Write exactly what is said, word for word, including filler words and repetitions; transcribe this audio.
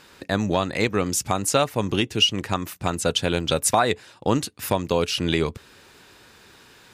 M eins Abrams Panzer vom britischen Kampfpanzer Challenger zwei und vom deutschen Leopard.